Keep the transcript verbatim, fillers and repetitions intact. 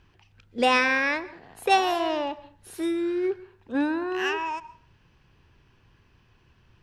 两、三、四、五。